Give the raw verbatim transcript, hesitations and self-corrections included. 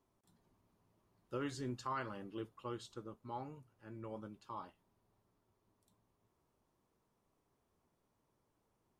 Those in Thailand live close to the Hmong and Northern Thai.